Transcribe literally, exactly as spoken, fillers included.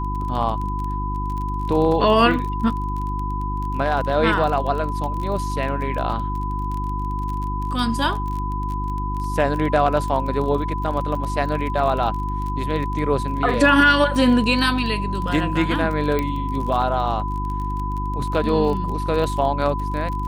हाँ तो और मजा आता है। हाँ। एक वाला वाला सॉन्ग नहीं, वो सेनोरिटा, कौन सा सेनोरिटा वाला सॉन्ग है जो, वो भी कितना मतलब सेनोरिटा वाला जिसमें ऋतिक रोशन भी है। अच्छा हाँ, वो जिंदगी ना मिलेगी दोबारा, जिंदगी ना मिलेगी दोबारा, उसका जो हम्म। उसका जो सॉन्ग है वो किसने